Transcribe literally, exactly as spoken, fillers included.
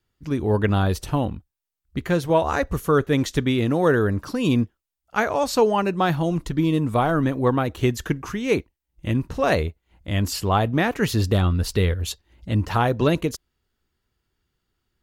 organized home. Because while I prefer things to be in order and clean, I also wanted my home to be an environment where my kids could create and play and slide mattresses down the stairs and tie blankets